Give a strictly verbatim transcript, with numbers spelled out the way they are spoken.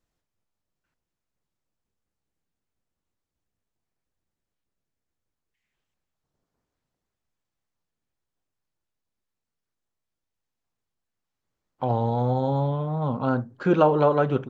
อ๋อเออคือเราเราเราหยุด